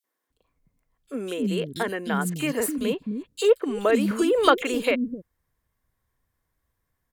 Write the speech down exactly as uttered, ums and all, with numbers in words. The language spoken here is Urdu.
میرے انناس کے رس میں ایک مری ہوئی مکڑی ہے۔